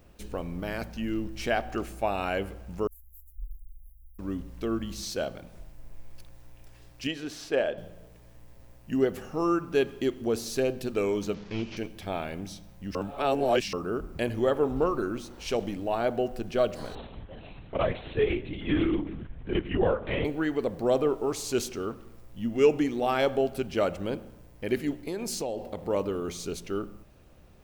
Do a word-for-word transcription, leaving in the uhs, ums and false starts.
from Matthew chapter five, verse through thirty-seven. Jesus said, "You have heard that it was said to those of ancient times, you shall not murder, and whoever murders shall be liable to judgment. But I say to you that if you are angry with a brother or sister, you will be liable to judgment, and if you insult a brother or sister,